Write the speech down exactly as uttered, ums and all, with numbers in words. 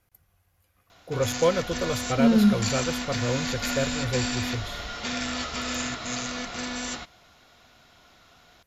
Correspon a totes les parades mm. causades per raons externes al procés.